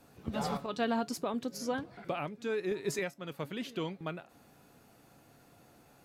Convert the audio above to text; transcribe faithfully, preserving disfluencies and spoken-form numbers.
Was für Vorteile hat es, Beamter zu sein? Beamte ist erstmal eine Verpflichtung. Man